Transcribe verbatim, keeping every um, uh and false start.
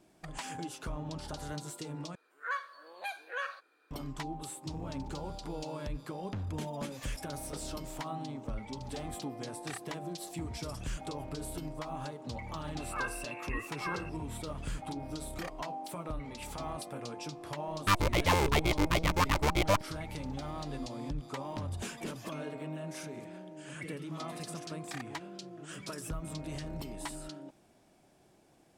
Ich komm und starte dein System neu. Mann, du bist nur ein Goatboy, ein Goatboy. Das ist schon funny, weil du denkst, du wärst des Devils Future. Doch bist in Wahrheit nur eines, das Sacrificial Rooster. Du wirst geopfert an mich fast bei Deutsche Post. Tracking an den neuen Gott, der baldigen Entry, der die Matrix noch sprengt wie bei Samsung die Handys.